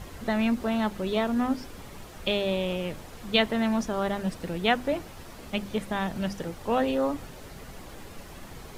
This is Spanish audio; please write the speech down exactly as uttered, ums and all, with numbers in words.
también pueden apoyarnos. Eh, ya tenemos ahora nuestro Yape. Aquí está nuestro código.